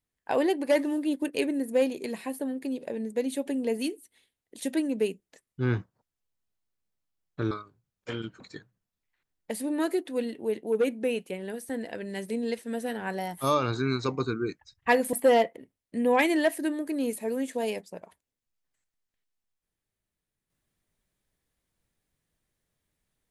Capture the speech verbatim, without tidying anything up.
اقول لك بجد ممكن يكون ايه بالنسبه لي اللي حاسه ممكن يبقى بالنسبه لي شوبينج لذيذ. الشوبينج بيت. امم ال الفكتين. السوبر ماركت وال... وال... وبيت بيت، يعني لو مثلا نبقى نازلين نلف مثلا على اه، عايزين نظبط البيت. حاجه في وسط نوعين اللف دول ممكن يسحلوني شويه بصراحه.